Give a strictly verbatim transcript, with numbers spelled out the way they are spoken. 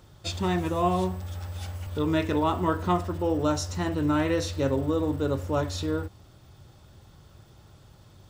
Time at all. It'll make it a lot more comfortable, less tendonitis. You get a little bit of flex here.